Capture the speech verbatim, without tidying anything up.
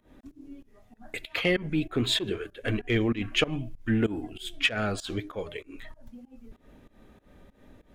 It can be considered an early jump blues jazz recording.